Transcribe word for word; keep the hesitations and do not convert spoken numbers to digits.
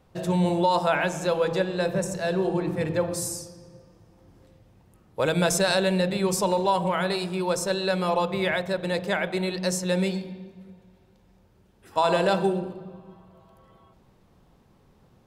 سألتم الله عز وجل فاسألوه الفردوس. ولما سأل النبي صلى الله عليه وسلم ربيعة بن كعب الأسلمي قال له: